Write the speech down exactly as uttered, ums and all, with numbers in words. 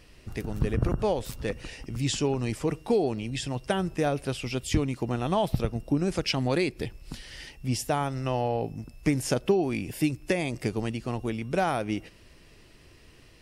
con delle proposte, vi sono i forconi, vi sono tante altre associazioni come la nostra con cui noi facciamo rete, vi stanno pensatori, think tank come dicono quelli bravi.